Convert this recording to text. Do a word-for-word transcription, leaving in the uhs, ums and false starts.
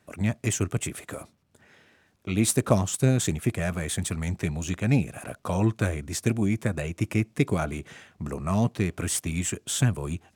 e sul Pacifico. L'East Coast significava essenzialmente musica nera, raccolta e distribuita da etichette quali Blue Note, Prestige, Savoy